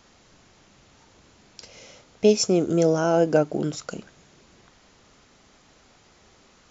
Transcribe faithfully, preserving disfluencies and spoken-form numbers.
песни милаы гогунской